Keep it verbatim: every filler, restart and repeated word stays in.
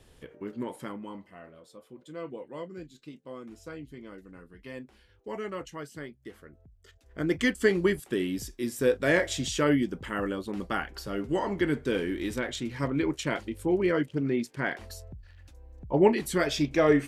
Yeah, we've not found one parallel, so I thought, do you know what, rather than just keep buying the same thing over and over again, why don't I try something different? And the good thing with these is that they actually show you the parallels on the back. So what I'm going to do is actually have a little chat before we open these packs. I wanted to actually go